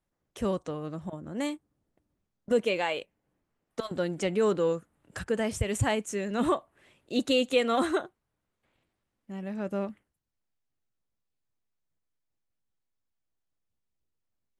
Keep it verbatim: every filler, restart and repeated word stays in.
京都の方のね、武家がどんどんじゃあ領土を拡大してる最中のイケイケのなるほど。